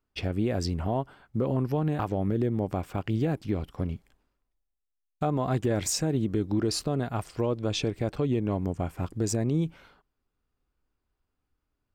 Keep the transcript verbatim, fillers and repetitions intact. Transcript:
شوی از اینها به عنوان عوامل موفقیت یاد کنی. اما اگر سری به گورستان افراد و شرکت‌های ناموفق بزنی،